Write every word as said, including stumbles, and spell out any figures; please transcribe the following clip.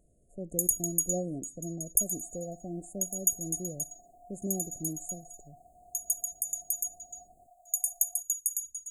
For daytime brilliance that in my present state I find so hard to endure was now becoming softer.